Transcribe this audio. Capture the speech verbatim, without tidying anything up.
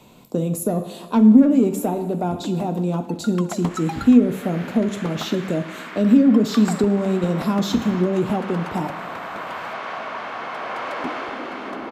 things. So I'm really excited about you having the opportunity to hear from Coach Marshika and hear what she's doing and how she can really help impact